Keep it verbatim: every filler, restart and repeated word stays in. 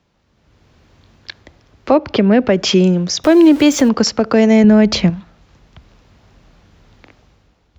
попки мы починим. Спой мне песенку спокойной ночи.